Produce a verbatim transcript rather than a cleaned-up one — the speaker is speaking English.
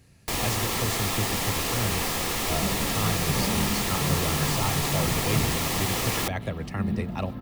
As we get closer to the turn, uh, time is, is not really on our side as far as waiting to really push back that retirement date. I don't